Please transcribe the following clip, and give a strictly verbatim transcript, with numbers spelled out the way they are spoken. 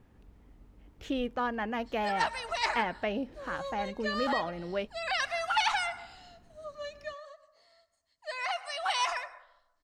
ทีตอนนั้นนะแกแอบไปหาแฟนกูยังไม่บอกเลยนะเว้ย